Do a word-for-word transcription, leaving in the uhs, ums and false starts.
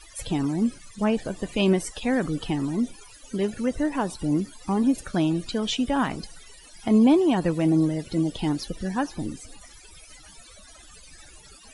Cameron, wife of the famous Caribou Cameron, lived with her husband on his claim till she died, and many other women lived in the camps with their husbands.